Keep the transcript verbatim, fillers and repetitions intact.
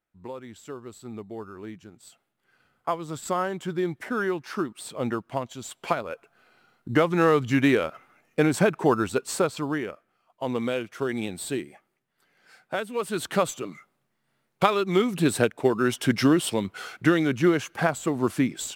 bloody service in the border legions. I was assigned to the imperial troops under Pontius Pilate, governor of Judea, and his headquarters at Caesarea on the Mediterranean Sea. As was his custom, Pilate moved his headquarters to Jerusalem during the Jewish Passover feast.